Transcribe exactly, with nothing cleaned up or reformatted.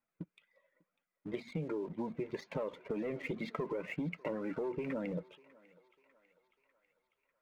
This single would be the start of a lengthy discography and revolving lineup.